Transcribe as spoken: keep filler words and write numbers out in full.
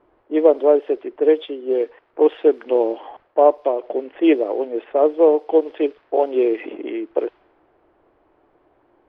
Ivan dvadeset treći je posebno papa koncila, on je sazvao koncil, on je i